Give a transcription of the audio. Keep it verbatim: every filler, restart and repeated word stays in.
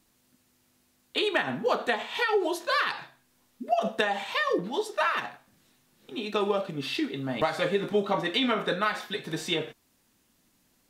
E-man, what the hell was that? What the hell was that? You need to go work on your shooting, mate. Right, so here the ball comes in. E-man with the nice flick to the C M.